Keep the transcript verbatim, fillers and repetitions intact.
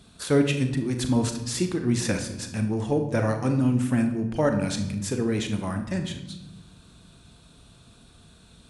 search into its most secret recesses, and will hope that our unknown friend will pardon us in consideration of our intentions.